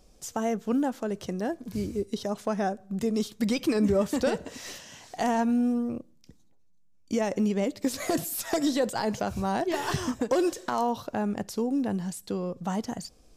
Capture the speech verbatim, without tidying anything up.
zwei wundervolle Kinder, die ich auch vorher, denen ich begegnen durfte, ähm, ja, in die Welt gesetzt, sage ich jetzt einfach mal. Ja. Und auch ähm, erzogen. Dann hast du weiter als